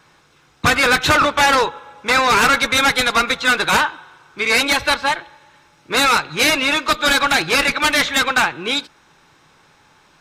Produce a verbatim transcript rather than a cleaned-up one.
పది లక్షల రూపాయలు మేము ఆరోగ్య బీమా కింద పంపించినందుక మీరు ఏం చేస్తారు సార్? మేము ఏ నిరుగత్వం లేకుండా, ఏ రికమెండేషన్ లేకుండా నీ